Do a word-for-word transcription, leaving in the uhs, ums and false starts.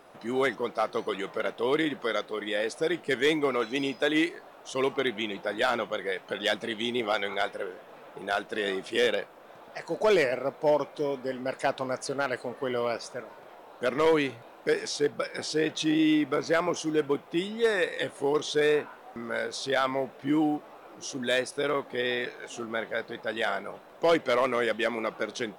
più è in contatto con gli operatori, gli operatori esteri che vengono al Vinitaly solo per il vino italiano, perché per gli altri vini vanno in altre, in altre fiere. Ecco, qual è il rapporto del mercato nazionale con quello estero? Per noi, se, se ci basiamo sulle bottiglie, e forse mh, siamo più sull'estero che sul mercato italiano. Poi però noi abbiamo una percentuale